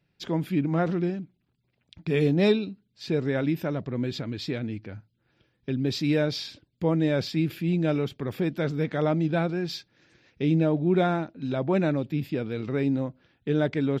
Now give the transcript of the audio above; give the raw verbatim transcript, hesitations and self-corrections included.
es confirmarle que en él se realiza la promesa mesiánica. El Mesías pone así fin a los profetas de calamidades e inaugura la buena noticia del reino en la que los